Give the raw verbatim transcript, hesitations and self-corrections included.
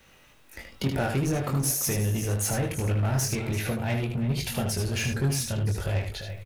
Die Pariser Kunstszene dieser Zeit wurde maßgeblich von einigen nicht-französischen Künstlern geprägt.